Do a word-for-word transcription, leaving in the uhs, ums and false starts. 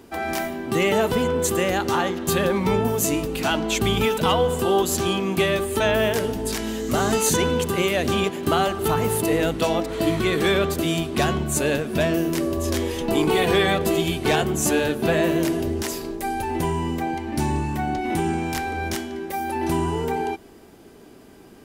Der Wind, der alte Musikant, spielt auf, wo's ihm gefällt. Mal singt er hier, mal pfeift er dort, ihm gehört die ganze Welt, ihm gehört die ganze Welt.